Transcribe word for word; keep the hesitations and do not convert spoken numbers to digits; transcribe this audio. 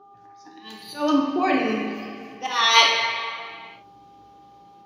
And it's so important that